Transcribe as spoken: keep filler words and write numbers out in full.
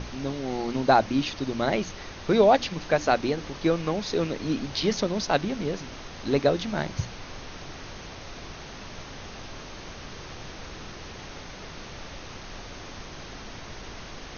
não, não dá bicho e tudo mais, foi ótimo ficar sabendo, porque eu não eu, e disso eu não sabia mesmo. Legal demais.